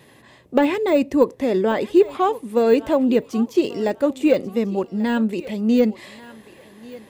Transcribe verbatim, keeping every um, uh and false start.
Bài hát này thuộc thể loại hip hop với thông điệp chính trị là câu chuyện về một nam vị thành niên